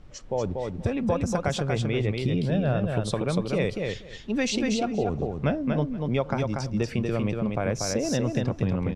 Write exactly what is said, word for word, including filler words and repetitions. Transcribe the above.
Pode. Pode. Então ele bota então, essa ele caixa, caixa vermelha, vermelha aqui, aqui, né, no fluxograma, que é, que é investiga de acordo, né? Não, não, miocardite definitivamente não parece ser, né? Não tem troponina